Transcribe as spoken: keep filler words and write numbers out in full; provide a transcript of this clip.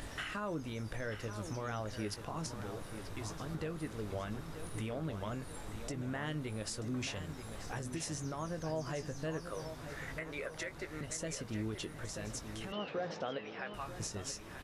How the imperative of morality is possible is undoubtedly one, the only one, demanding a solution, as this is not at all hypothetical, and the objective necessity which it presents cannot rest on any hypothesis.